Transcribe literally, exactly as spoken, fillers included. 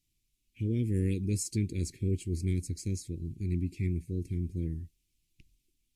However, this stint as coach was not successful, and he became a full-time player.